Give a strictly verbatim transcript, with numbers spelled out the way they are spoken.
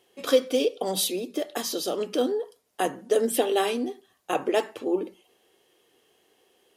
Il est prêté ensuite à Southampton, à Dunfermline, à Blackpool.